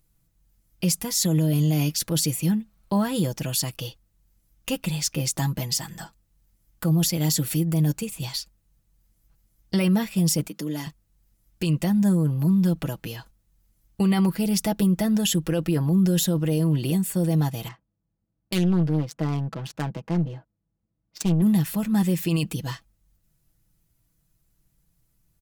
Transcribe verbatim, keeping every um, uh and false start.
¿Estás solo en la exposición o hay otros aquí? ¿Qué crees que están pensando? ¿Cómo será su feed de noticias? La imagen se titula Pintando un mundo propio. Una mujer está pintando su propio mundo sobre un lienzo de madera. El mundo está en constante cambio, sin una forma definitiva.